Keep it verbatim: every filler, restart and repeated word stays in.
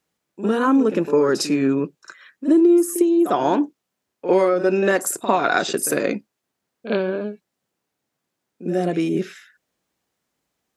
but I'm looking forward to the new season, or the next part, I should say. Mm. That'll be